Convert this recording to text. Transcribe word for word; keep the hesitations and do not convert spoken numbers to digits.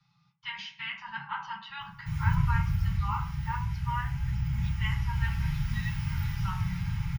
Der spätere Atatürk arbeitete dort erstmals mit den späteren Nöten zusammen.